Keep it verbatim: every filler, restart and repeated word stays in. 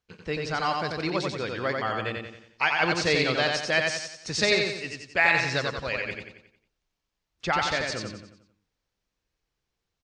things on offense, but he wasn't good. You're right, Marvin. And I, I would say, you know, that's that's to say it's as bad as he's ever played. I mean, Josh had some